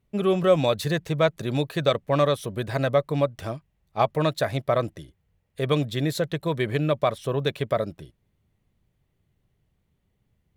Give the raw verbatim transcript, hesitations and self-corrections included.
ରୁମ୍‌ର ମଝିରେ ଥିବା ତ୍ରିମୁଖୀ ଦର୍ପଣର ସୁବିଧା ନେବାକୁ ମଧ୍ୟ ଆପଣ ଚାହିଁପାରନ୍ତି ଏବଂ ଜିନିଷଟିକୁ ବିଭିନ୍ନ ପାର୍ଶ୍ୱରୁ ଦେଖିପାରନ୍ତି ।